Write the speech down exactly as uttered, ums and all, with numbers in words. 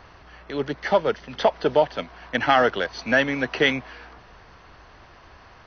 It would be covered from top to bottom in hieroglyphs, naming the king